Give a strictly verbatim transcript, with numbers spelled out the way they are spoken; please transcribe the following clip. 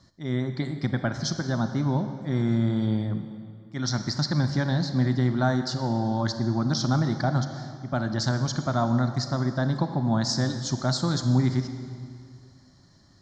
eh, que, que me parece súper llamativo eh, que los artistas que menciones, Mary J. Blige o Stevie Wonder, son americanos. Y para, ya sabemos que para un artista británico como es él, su caso, es muy difícil.